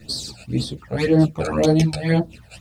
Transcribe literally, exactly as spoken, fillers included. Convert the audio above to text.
Piece of crater and put it right in there.